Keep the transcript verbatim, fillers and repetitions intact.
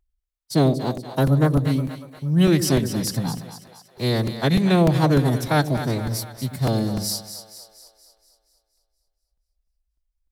So I, I remember being really excited for these come out. And I didn't know how they were going to tackle things because